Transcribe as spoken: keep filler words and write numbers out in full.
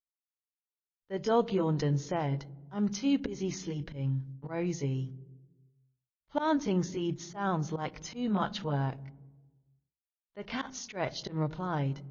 The dog yawned and said, "I'm too busy sleeping, Rosie. Planting seeds sounds like too much work." The cat stretched and replied,